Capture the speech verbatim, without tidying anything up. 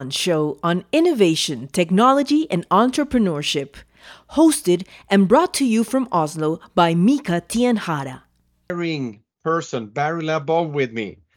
show on innovation, technology, and entrepreneurship. Hosted and brought to you from Oslo by Mika Tienhara. Person, Barry Labov with me.